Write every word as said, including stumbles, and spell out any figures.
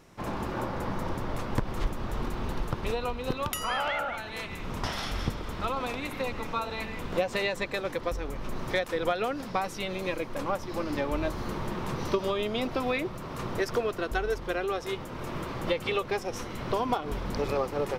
Mídelo, mídelo. ¡Ah! Vale. No lo mediste, compadre. Ya sé, ya sé qué es lo que pasa, güey. Fíjate, el balón va así en línea recta, ¿no? Así, bueno, en diagonal. Tu movimiento, güey, es como tratar de esperarlo así. Y aquí lo cazas. Toma, güey. Entonces rebasar otra.